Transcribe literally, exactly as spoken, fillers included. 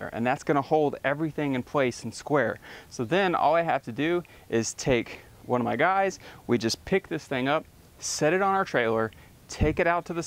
and that's going to hold everything in place and square. So then all I have to do is take one of my guys, we just pick this thing up, set it on our trailer, take it out to the